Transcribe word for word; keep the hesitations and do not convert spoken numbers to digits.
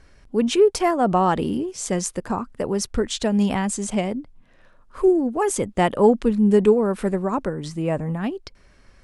"Would you tell a body," says the cock that was perched on the ass's head, "who was it that opened the door for the robbers the other night?"